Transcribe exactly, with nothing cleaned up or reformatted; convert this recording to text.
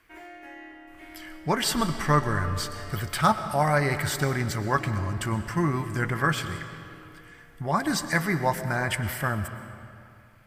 What are some of the programs that the top R I A custodians are working on to improve their diversity? Why does every wealth management firm